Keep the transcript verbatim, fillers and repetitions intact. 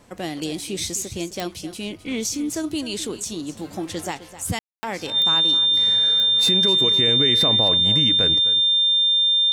墨尔本连续十四天将平均日新增病例数进一步控制在三十二点八例。新州昨天未上报一例本。